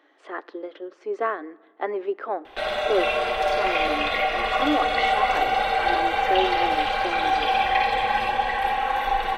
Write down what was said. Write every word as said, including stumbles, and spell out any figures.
sat little Suzanne and the Vicomte, both solemn and somewhat shy among so many strangers.